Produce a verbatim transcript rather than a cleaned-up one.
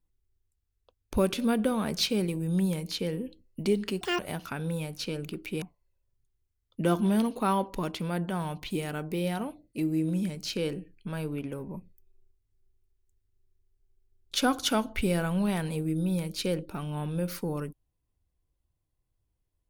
Poti madongo acel i wi mia acel dit ki eka mia acel ki pyera dok meno kwako poti madongo pyera abiro i wi mia acel ma i wi lobo. Cok cok pyera angwen i wi mia acel pa ngom me pur.